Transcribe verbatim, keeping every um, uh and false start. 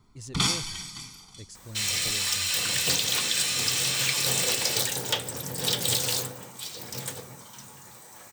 Is it worth it? Exclaimed the boy.